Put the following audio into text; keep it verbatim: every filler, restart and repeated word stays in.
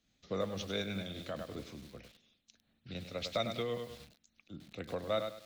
podamos ver en el campo de fútbol. Mientras tanto, recordad